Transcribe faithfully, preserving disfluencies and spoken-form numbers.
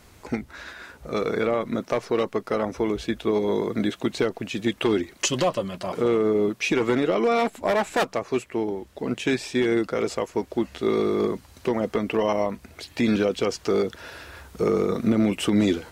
cum era metafora pe care am folosit-o în discuția cu cititorii. Ciudată metaforă. Uh, și revenirea lui Arafat a fost o concesie care s-a făcut uh, tocmai pentru a stinge această uh, nemulțumire.